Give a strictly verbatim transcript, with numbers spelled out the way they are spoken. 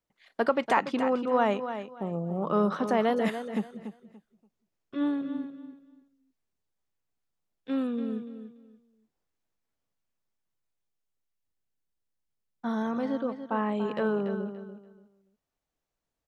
แล้วก็ไปจัดที่นู่นด้วยโอ้เออเข้าใจได้เลยอืมอืมอ่าไม่สะดวกไปเออ